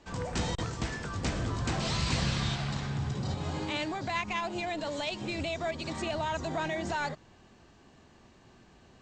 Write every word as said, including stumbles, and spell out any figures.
And we're back out here in the Lakeview neighborhood. You can see a lot of the runners uh